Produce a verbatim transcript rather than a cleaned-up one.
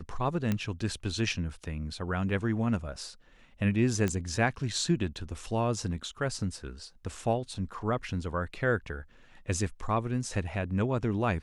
the providential disposition of things around every one of us, and it is as exactly suited to the flaws and excrescences, the faults and corruptions of our character, as if Providence had had no other life